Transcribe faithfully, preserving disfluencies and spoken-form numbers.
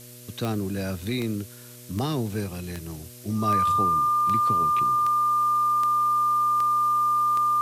אותנו להבין מה עובר עלינו ומה יכול לקרות לנו.